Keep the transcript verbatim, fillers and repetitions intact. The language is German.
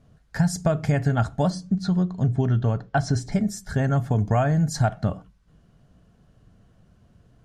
Kasper kehrte nach Boston zurück und wurde dort Assistenztrainer von Brian Sutter.